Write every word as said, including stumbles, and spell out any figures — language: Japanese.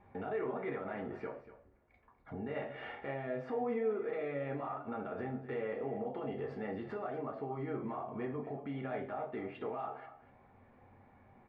なれるわけではないんですよ。で、えー、そういう、えー、まあ、なんだ、前提をもとにですね、実は今そういう、まあ、ウェブコピーライターっていう人が